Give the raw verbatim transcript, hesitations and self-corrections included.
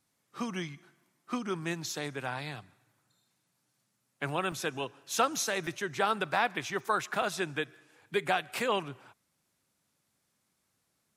Who do you, who do men say that I am? And one of them said, well, some say that you're John the Baptist, your first cousin that, that got killed